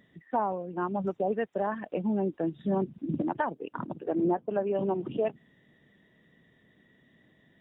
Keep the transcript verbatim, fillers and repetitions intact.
digamos, lo que hay detrás es una intención de matar, digamos, de terminar con la vida de una mujer